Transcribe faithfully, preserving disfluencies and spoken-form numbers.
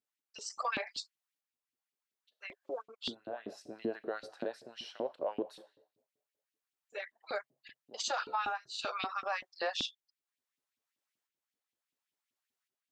Das ist korrekt. Sehr gut. Nice. Neil deGrasse Tyson, Shoutout. Sehr cool. Ich schau mal, ich schau mal Harald Lesch.